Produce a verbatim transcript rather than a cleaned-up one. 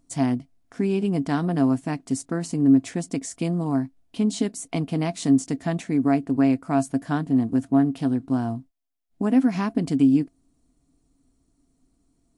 head, creating a domino effect dispersing the matristic skin lore, kinships, and connections to country right the way across the continent with one killer blow. Whatever happened to the U